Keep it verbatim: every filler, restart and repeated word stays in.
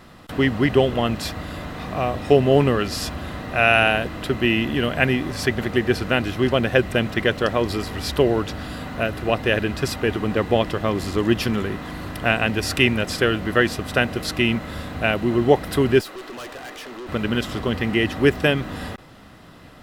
We we don't want uh, homeowners uh, to be, you know, any significantly disadvantaged. We want to help them to get their houses restored uh, to what they had anticipated when they bought their houses originally. Uh, and the scheme that's there will be a very substantive scheme. Uh, we will work through this with the MICA Action Group, and the Minister is going to engage with them.